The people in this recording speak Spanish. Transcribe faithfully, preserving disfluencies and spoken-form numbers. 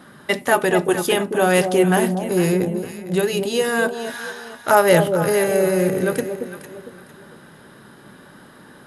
Está, pero por ejemplo, a ver, ¿qué más? Eh, yo diría, a ver, eh, lo que